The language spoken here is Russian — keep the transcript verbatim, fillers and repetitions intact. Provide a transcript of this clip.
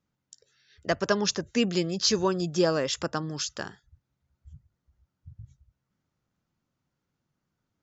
Да потому что ты, блин, ничего не делаешь, потому что...